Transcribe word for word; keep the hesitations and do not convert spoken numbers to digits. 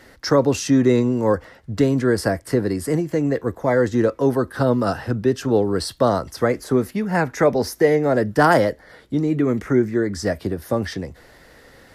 troubleshooting, or dangerous activities, anything that requires you to overcome a habitual response, right? So if you have trouble staying on a diet, you need to improve your executive functioning.